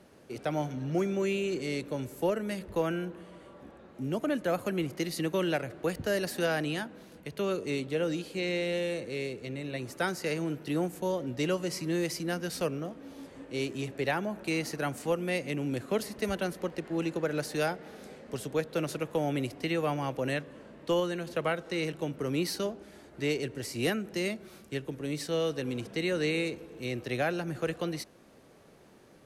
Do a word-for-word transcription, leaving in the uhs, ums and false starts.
Estamos muy, muy eh, conformes con, no con el trabajo del Ministerio, sino con la respuesta de la ciudadanía. Esto, eh, ya lo dije eh, en, en la instancia, es un triunfo de los vecinos y vecinas de Osorno eh, y esperamos que se transforme en un mejor sistema de transporte público para la ciudad. Por supuesto, nosotros como Ministerio vamos a poner todo de nuestra parte, es el compromiso del presidente y el compromiso del Ministerio de eh, entregar las mejores condiciones.